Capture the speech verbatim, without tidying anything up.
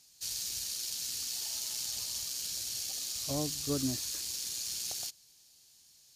Oh goodness.